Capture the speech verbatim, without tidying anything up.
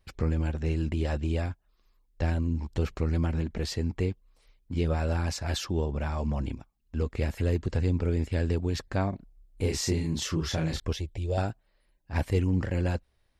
los problemas del día a día, tantos problemas del presente, llevadas a su obra homónima. Lo que hace la Diputación Provincial de Huesca es, en su sala expositiva, hacer un relato